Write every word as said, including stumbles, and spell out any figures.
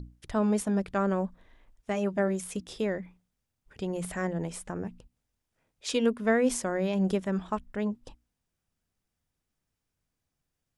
told Mister McDonald that you were very sick here, putting his hand on his stomach. She looked very sorry and gave them hot drink.